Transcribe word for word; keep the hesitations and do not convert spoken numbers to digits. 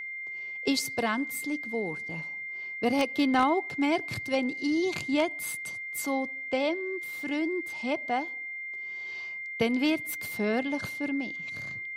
ist es brenzlig geworden. Wer hat genau gemerkt, wenn ich jetzt zu dem Freund habe, dann wird es gefährlich für mich.